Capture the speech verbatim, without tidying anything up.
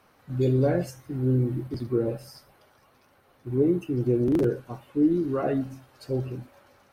The last ring is brass, granting the winner a free ride token.